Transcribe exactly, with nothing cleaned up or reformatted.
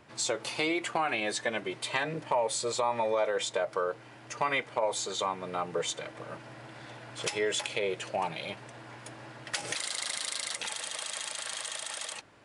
So K twenty is going to be ten pulses on the letter stepper, twenty pulses on the number stepper. So here's K twenty.